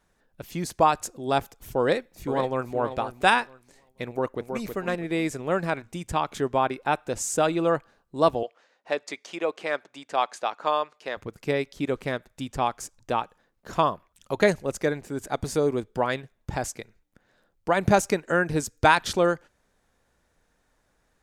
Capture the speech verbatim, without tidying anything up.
A few spots left for it. If you want to learn more about that and work with me for ninety days and learn how to detox your body at the cellular level, head to keto camp detox dot com, camp with a K, keto camp detox dot com. Okay, let's get into this episode with Brian Peskin. Brian Peskin earned his bachelor